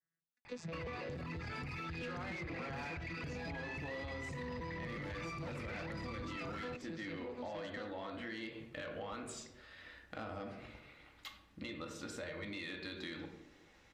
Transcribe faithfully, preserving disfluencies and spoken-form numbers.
Trying wrap school clothes. Anyways, that's what happens when you wait to do all your laundry at once. Um, needless to say, we needed to do